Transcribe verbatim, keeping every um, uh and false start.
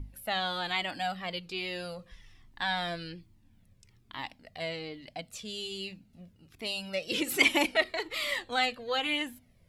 Excel and I don't know how to do um, a, a T thing that you said. Like, what is